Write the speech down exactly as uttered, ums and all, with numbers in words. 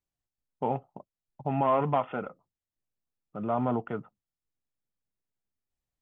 أه، هم أربع فرق اللي عملوا كده.